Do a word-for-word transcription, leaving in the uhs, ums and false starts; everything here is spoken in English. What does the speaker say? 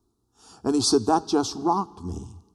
And he said, that just rocked me.